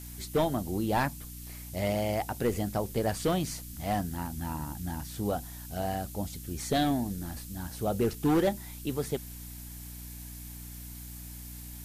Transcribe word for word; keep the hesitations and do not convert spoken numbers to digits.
estômago, o hiato, é, apresenta alterações é, na, na, na sua uh, constituição, na, na sua abertura, e você